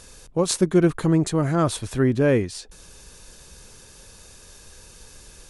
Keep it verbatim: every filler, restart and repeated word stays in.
What's the good of coming to a house for three days?